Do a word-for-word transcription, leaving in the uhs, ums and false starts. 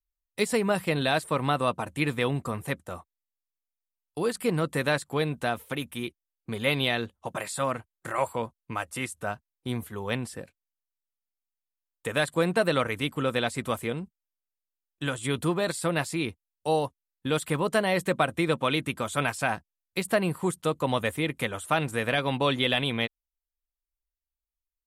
Esa imagen la has formado a partir de un concepto. ¿O es que no te das cuenta, friki, millennial, opresor, rojo, machista, influencer? ¿Te das cuenta de lo ridículo de la situación? Los youtubers son así, o los que votan a este partido político son asá. Es tan injusto como decir que los fans de Dragon Ball y el anime